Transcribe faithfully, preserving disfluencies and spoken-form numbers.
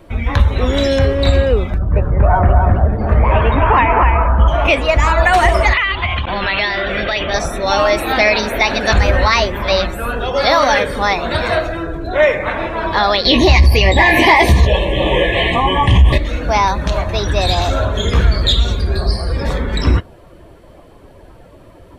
Ooh. This is always the most exciting part. Because you don't know what's gonna happen. Oh my god, this is like the slowest thirty seconds of my life. They still are playing. Oh wait, you can't see what that says. Well, they did it.